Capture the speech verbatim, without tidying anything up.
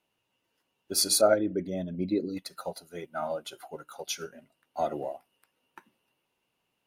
The society began immediately to cultivate knowledge of horticulture in Ottawa.